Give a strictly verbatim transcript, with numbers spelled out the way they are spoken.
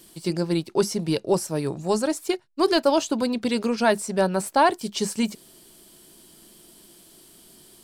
будете говорить о себе, о своем возрасте, но для того, чтобы не перегружать себя на старте, числить